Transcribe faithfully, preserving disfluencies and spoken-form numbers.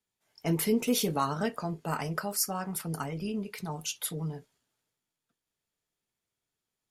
Empfindliche Ware kommt bei Einkaufswagen von Aldi in die Knautschzone.